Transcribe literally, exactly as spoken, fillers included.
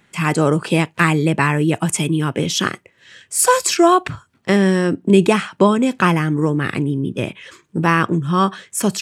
تدارک غله برای آتنیا بشن. ساتراپ نگهبان قلمرو معنی میده و اونها